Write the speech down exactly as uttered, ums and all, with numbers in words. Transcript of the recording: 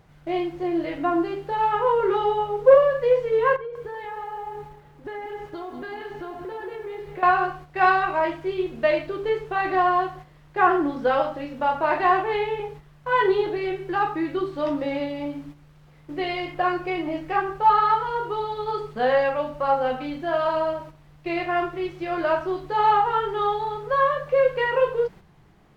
E se levando il tavolo, buoni sia di sera, verso, verso, flori mircat, carai si bei tutti spagat, car nous autres va pagare, anirem la più du sommet. De tant que ne scampavo, s'ero pas avisat, que ramplicio la sotana,